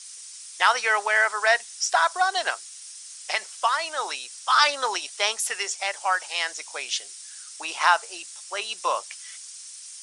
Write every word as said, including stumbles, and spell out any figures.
Now that you're aware of a red, stop running them. And finally, finally, thanks to this head, heart, hands equation, we have a playbook